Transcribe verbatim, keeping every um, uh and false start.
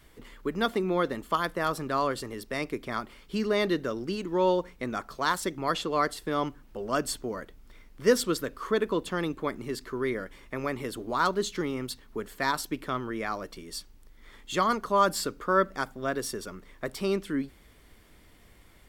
With nothing more than five thousand dollars in his bank account, he landed the lead role in the classic martial arts film Bloodsport. This was the critical turning point in his career, and when his wildest dreams would fast become realities. Jean-Claude's superb athleticism, attained through